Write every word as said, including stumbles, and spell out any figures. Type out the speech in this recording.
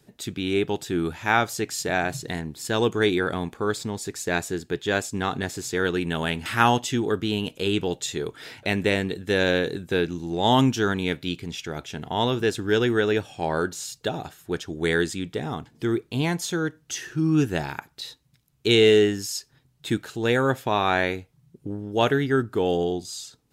to be able to have success and celebrate your own personal successes, but just not necessarily knowing how to or being able to. And then the the long journey of deconstruction, all of this really, really hard stuff, which wears you down. The answer to that is to clarify, what are your goals?